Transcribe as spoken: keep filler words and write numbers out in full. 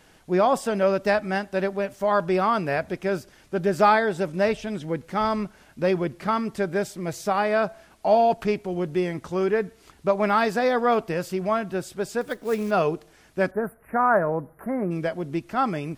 We also know that that meant that it went far beyond that, because the desires of nations would come. They would come to this Messiah. All people would be included. But when Isaiah wrote this, he wanted to specifically note that this child king that would be coming